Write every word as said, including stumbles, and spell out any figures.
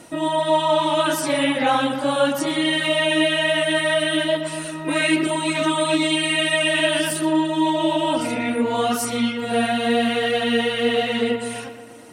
我显然可见，唯独有耶稣居我心内。